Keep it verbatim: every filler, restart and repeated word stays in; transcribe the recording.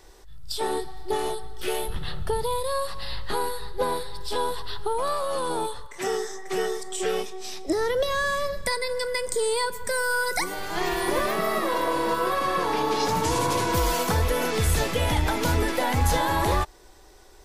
첫 느낌 그대로 하나죠. 끝까지 누르면 떠는 것만 귀엽거든. 어둠 속에 어머머 던져.